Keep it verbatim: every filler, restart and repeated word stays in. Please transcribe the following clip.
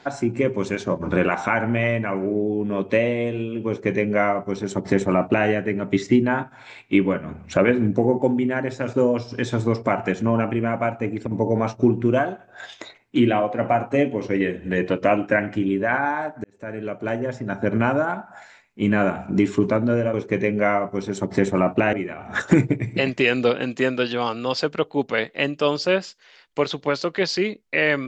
Así que, pues eso, relajarme en algún hotel, pues que tenga, pues eso, acceso a la playa, tenga piscina y bueno, ¿sabes? Un poco combinar esas dos, esas dos partes, ¿no? Una primera parte quizá un poco más cultural y la otra parte, pues oye, de total tranquilidad, de estar en la playa sin hacer nada y nada, disfrutando de la pues que tenga, pues eso, acceso a la playa. Entiendo, entiendo, Joan, no se preocupe. Entonces, por supuesto que sí. em,